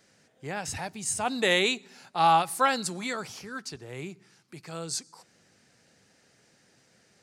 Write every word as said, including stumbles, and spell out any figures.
Yes, happy Sunday. Uh, friends, we are here today because